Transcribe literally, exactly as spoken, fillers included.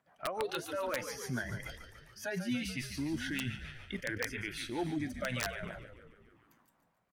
А вот оставайся с нами. Садись и слушай, и тогда тебе все будет понятно.